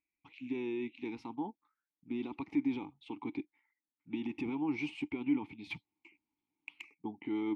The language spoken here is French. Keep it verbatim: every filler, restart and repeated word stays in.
qu'il est, qu'il est récemment, mais il impactait déjà sur le côté. Mais il était vraiment juste super nul en finition. Donc, euh,